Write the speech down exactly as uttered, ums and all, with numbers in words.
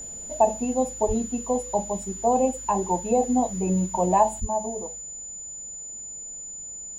Partidos políticos opositores al gobierno de Nicolás Maduro.